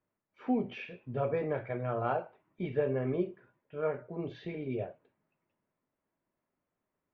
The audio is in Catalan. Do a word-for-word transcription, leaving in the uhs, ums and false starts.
Fuig de vent acanalat i d'enemic reconciliat.